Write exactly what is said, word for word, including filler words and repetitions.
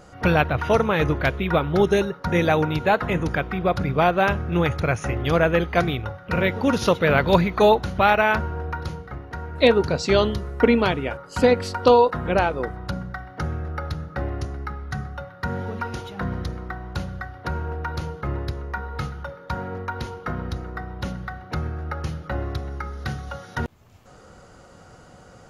Plataforma educativa Moodle de la Unidad Educativa Privada Nuestra Señora del Camino. Recurso pedagógico para educación primaria, sexto grado.